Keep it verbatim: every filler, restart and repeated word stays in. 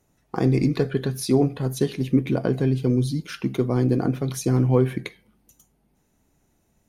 Eine Interpretation tatsächlich mittelalterlicher Musikstücke war in den Anfangsjahren häufig.